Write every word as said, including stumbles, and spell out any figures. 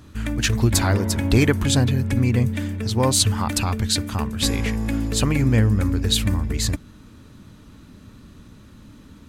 which includes highlights of data presented at the meeting, as well as some hot topics of conversation. Some of you may remember this from our recent